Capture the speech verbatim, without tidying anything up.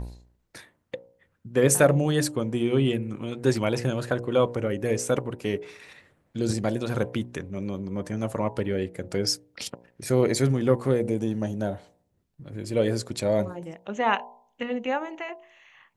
Debe estar muy escondido y en unos decimales que no hemos calculado, pero ahí debe estar porque los decimales no se repiten, no, no, no tienen una forma periódica. Entonces, eso, eso es muy loco de, de- de imaginar. No sé si lo habías escuchado antes. Vaya, o sea, definitivamente.